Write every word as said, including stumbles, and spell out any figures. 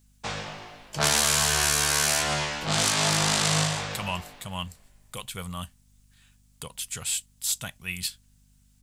Come on, come on. Got to, haven't I? Got to just stack these.